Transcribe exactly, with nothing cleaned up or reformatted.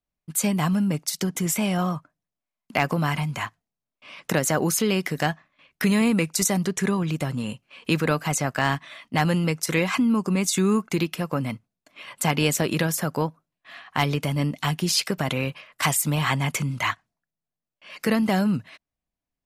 제 남은 맥주도 드세요. 라고 말한다. 그러자 오슬레이크가 그녀의 맥주잔도 들어올리더니 입으로 가져가 남은 맥주를 한 모금에 쭉 들이켜고는 자리에서 일어서고 알리다는 아기 시그바를 가슴에 안아든다. 그런 다음